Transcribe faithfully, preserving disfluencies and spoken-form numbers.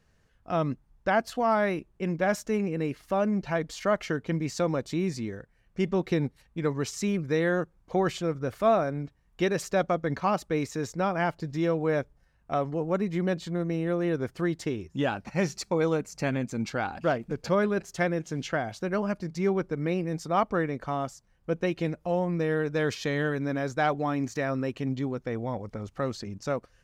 Um, that's why investing in a fund type structure can be so much easier. People can, you know, receive their portion of the fund, get a step up in cost basis, not have to deal with, uh, what, what did you mention to me earlier? The three T's. Yeah, that's toilets, tenants, and trash. Right, the toilets, tenants, and trash. They don't have to deal with the maintenance and operating costs, but they can own their their share, and then as that winds down, they can do what they want with those proceeds. So